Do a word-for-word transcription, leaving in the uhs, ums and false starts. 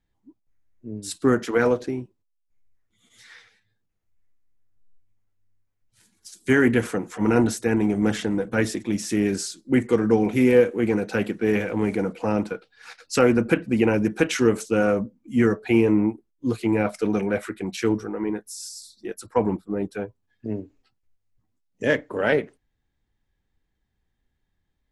mm. spirituality. It's very different from an understanding of mission that basically says, we've got it all here, we're going to take it there, and we're going to plant it. So the, you know, the picture of the European looking after little African children, I mean, it's, yeah, it's a problem for me too. Mm. Yeah, great.